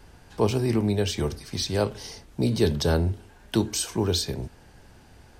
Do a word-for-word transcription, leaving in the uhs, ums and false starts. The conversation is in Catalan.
Disposa d'il·luminació artificial mitjançant tubs fluorescents.